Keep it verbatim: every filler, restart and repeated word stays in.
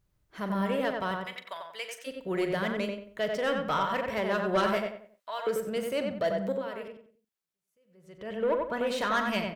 हमारे apartment complex के कूड़ेदान में कचरा बाहर फैला हुआ है और उसमें से बदबू आ रही है। इससे विजिटर लोग परेशान हैं।